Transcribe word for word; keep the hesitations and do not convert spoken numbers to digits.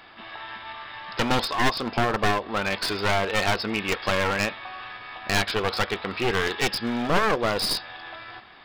The most awesome part about Linux is that it has a media player in it. It actually looks like a computer. It's more or less